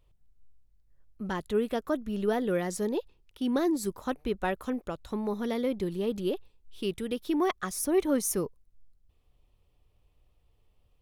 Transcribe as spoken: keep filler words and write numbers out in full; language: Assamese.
বাতৰি কাকত বিলোৱা ল'ৰাজনে কিমান জোখত পেপাৰখন প্ৰথম মহলালৈ দলিয়াই দিয়ে সেইটো দেখি মই আচৰিত হৈছোঁ।